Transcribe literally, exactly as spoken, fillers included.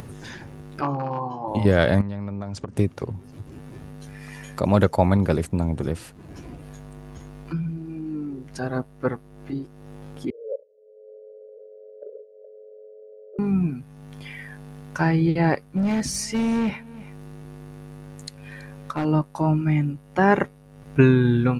Oh. Iya, yang yang tentang seperti itu. Kamu ada komen gak, Liv, tentang itu, Liv? Hmm, cara berpikir. Hmm, kayaknya sih kalau komentar belum